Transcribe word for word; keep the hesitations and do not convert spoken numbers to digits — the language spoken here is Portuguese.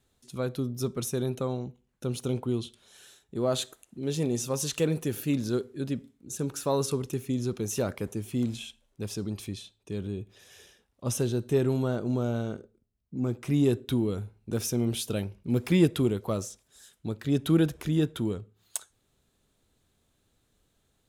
isto vai tudo desaparecer, então estamos tranquilos. Eu acho que, imaginem, se vocês querem ter filhos, eu, eu tipo, sempre que se fala sobre ter filhos, eu penso, ah, quer ter filhos, deve ser muito fixe. Ter, ou seja, ter uma, uma, uma criatura, deve ser mesmo estranho. Uma criatura, quase. Uma criatura de criatura.